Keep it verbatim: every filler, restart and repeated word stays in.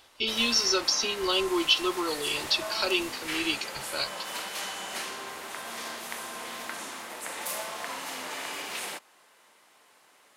He uses obscene language liberally and to cutting comedic effect.